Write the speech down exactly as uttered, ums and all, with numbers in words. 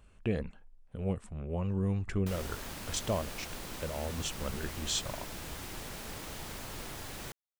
in and went from one room to another, astonished at all the splendor he saw.